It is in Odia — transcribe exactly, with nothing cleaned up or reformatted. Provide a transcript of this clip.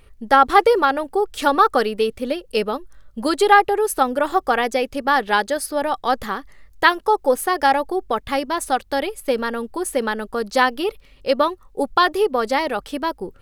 ଦାଭାଦେମାନଙ୍କୁ କ୍ଷମା କରିଦେଇଥିଲେ ଏବଂ ଗୁଜରାଟରୁ ସଂଗ୍ରହ କରାଯାଇଥିବା ରାଜସ୍ୱର ଅଧା ତାଙ୍କ କୋଷାଗାରକୁ ପଠାଇବା ସର୍ତ୍ତରେ ସେମାନଙ୍କୁ ସେମାନଙ୍କ ଜାଗିର ଏବଂ ଉପାଧି ବଜାୟ ରଖିବାକୁ